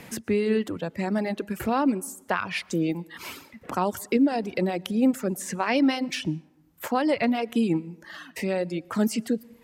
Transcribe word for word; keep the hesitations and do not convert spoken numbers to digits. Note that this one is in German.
Bild oder permanente Performance dastehen, braucht es immer die Energien von zwei Menschen, volle Energien für die Konstitution